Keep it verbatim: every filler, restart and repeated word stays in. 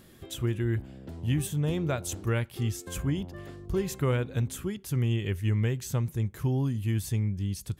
Twitter username, that's Brackeys Tweet. Please go ahead and tweet to me if you make something cool using these tutorials.